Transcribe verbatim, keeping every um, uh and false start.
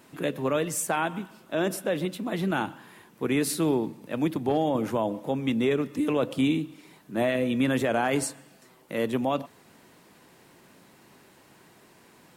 crédito rural, ele sabe antes da gente imaginar. Por isso, é muito bom, João, como mineiro, tê-lo aqui, né, em Minas Gerais, é, de modo